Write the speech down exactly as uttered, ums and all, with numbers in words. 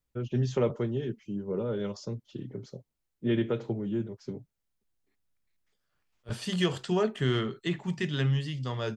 Je l'ai mis sur la poignée et puis voilà, elle est enceinte qui est comme ça. Et elle est pas trop mouillée, donc c'est bon. Figure-toi que écouter de la musique dans ma